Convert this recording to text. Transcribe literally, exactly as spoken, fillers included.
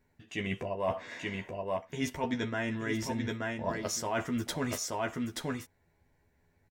Jimmy Butler, Jimmy Butler. He's probably the main reason. Probably the main well, reason. Aside from the twenty, aside from the twenty.